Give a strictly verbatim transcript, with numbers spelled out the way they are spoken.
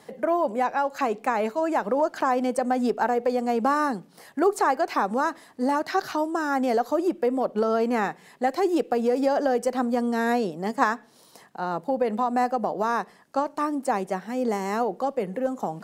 รูปอยากเอาไข่ไก่เขาอยากรู้ว่าใครเนี่ยจะมาหยิบอะไรไปยังไงบ้างลูกชายก็ถามว่าแล้วถ้าเขามาเนี่ยแล้วเขาหยิบไปหมดเลยเนี่ยแล้วถ้าหยิบไปเยอะๆเลยจะทำยังไงนะคะผู้เป็นพ่อแม่ก็บอกว่าก็ตั้งใจจะให้แล้วก็เป็นเรื่องของ